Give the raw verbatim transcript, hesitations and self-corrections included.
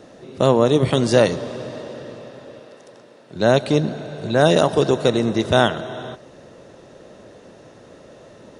فهو ربح زائد، لكن لا يأخذك الاندفاع